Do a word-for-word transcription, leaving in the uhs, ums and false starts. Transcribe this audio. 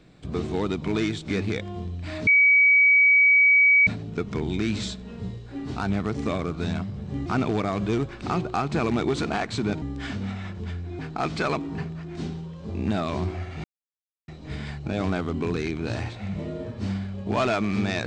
before the police get here. The police? I never thought of them. I know what I'll do. I'll, I'll tell them it was an accident. I'll tell them... No. They'll never believe that. What a mess.